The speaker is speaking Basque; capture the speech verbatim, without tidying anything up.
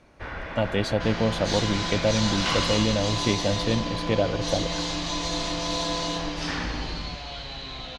Ate esateko zabor bilketaren bultzatzaile nagusia izan zen ezker abertzalea.